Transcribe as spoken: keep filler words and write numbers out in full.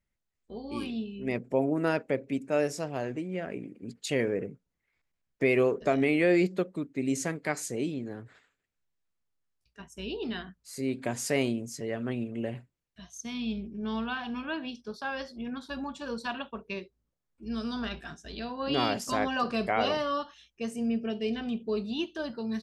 y Uy, me pongo una pepita de esas al día y, y chévere. Pero también yo he visto que utilizan caseína. caseína. Sí, casein se llama en inglés. Casein, no lo, no lo he visto, ¿sabes? Yo no soy mucho de usarlos porque no, no me alcanza. Yo No, voy como lo exacto, que claro. puedo, que si mi proteína, mi pollito y con